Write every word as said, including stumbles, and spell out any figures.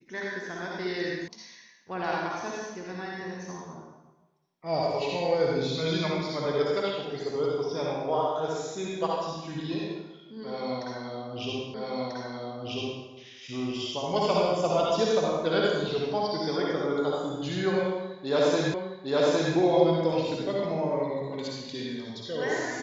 c'est clair que ça m'a fait. Voilà, alors ça, c'était vraiment intéressant, quoi. Ah, franchement, ouais, mais j'imagine en plus Madagascar, je trouve que ça doit être aussi un endroit assez particulier. Mm. Euh, je, euh, je, je, enfin, moi, ça m'a- ça m'attire, ça m'intéresse, mais je pense que c'est vrai que ça doit être assez dur et assez, et assez beau en même temps. Je sais pas comment, euh, comment l'expliquer, mais en tout cas, ouais. Ouais.